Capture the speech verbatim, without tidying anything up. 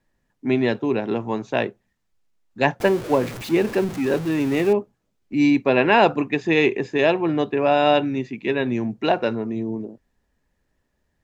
miniaturas, los bonsai. Gastan cualquier cantidad de dinero y para nada, porque ese, ese árbol no te va a dar ni siquiera ni un plátano, ni uno.